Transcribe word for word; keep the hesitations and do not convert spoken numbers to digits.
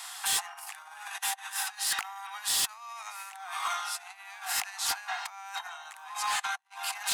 Someone saw I was here, they slip by the lights. They can't